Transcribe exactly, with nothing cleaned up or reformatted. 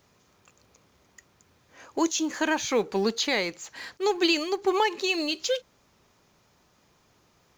Очень хорошо получается. Ну, блин, ну помоги мне чуть